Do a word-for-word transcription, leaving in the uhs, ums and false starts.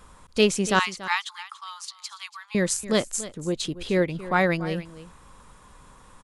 Stacy's eyes gradually closed until they were mere slits through which he peered inquiringly.